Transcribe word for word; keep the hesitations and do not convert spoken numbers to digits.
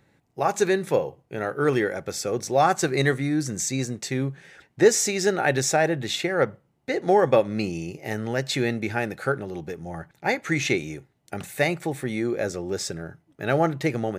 Lots of info in our earlier episodes, lots of interviews in season two. This season, I decided to share a bit more about me and let you in behind the curtain a little bit more. I appreciate you. I'm thankful for you as a listener, and I want to take a moment